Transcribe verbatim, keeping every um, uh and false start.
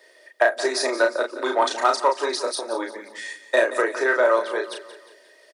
uh, policing that, that we want to transport police. That's something we've been uh, very clear about all through